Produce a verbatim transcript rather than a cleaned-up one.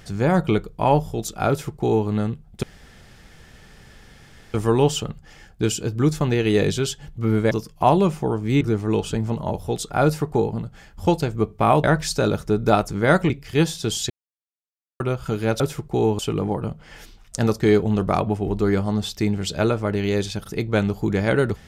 werkelijk al Gods uitverkorenen te, te verlossen. Dus het bloed van de Heer Jezus bewerkt tot alle voor wie de verlossing van al Gods uitverkorenen. God heeft bepaald, werkstelligde, daadwerkelijk Christus worden gered, uitverkoren zullen worden. En dat kun je onderbouwen bijvoorbeeld door Johannes tien vers elf, waar de Heer Jezus zegt, ik ben de goede herder.